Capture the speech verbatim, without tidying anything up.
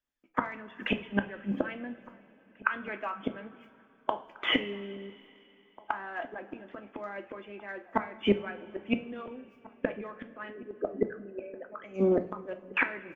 prior notification of your consignment and your documents up to uh, like you know twenty-four hours, forty-eight hours prior to your arrival. So if you know that your consignment is going to be coming in, in on the third of